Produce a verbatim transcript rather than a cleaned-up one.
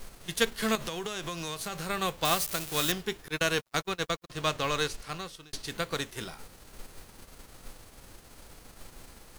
विचक्षण दौड़ एवं असाधारण पास तांको ओलंपिक क्रीडा रे भाग नेबाकु थिबा दल रे स्थान सुनिश्चित करिथिला।